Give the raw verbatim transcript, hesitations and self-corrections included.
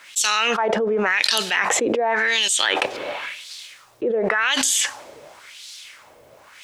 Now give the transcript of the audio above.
song by Toby Mac called Backseat Driver, and it's like either God's